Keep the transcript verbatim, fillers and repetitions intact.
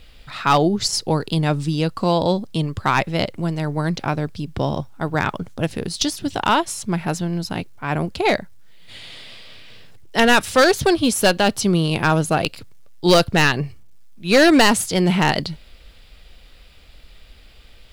house or in a vehicle in private when there weren't other people around. But if it was just with us, my husband was like, I don't care. And at first when he said that to me, I was like, look, man, you're messed in the head.